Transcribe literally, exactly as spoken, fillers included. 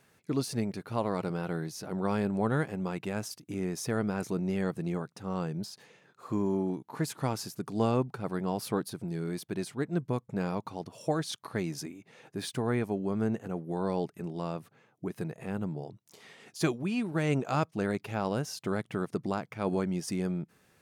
You're listening to Colorado Matters. I'm Ryan Warner, and my guest is Sarah Maslin-Nir of the New York Times, who crisscrosses the globe covering all sorts of news, but has written a book now called Horse Crazy, the story of a woman and a world in love with an animal. So we rang up Larry Kallis, director of the Black Cowboy Museum,